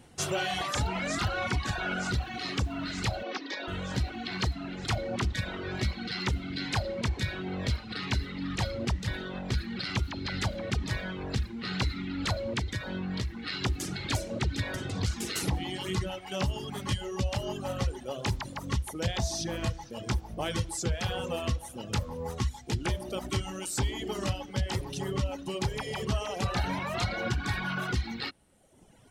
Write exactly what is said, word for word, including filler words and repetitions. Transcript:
Unknown and you're all alone. Flesh and blood, by the telephone. Lift up the receiver, I'll make you a believer.